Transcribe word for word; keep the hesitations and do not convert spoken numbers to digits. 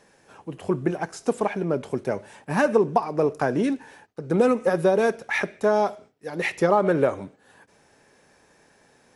وتدخل بالعكس تفرح لما دخلتها. هذا البعض القليل قدمنا لهم اعذارات حتى يعني احتراما لهم.